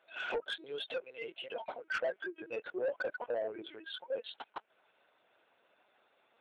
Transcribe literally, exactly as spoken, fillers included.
Fox News terminated a contract with the network at Corey's request.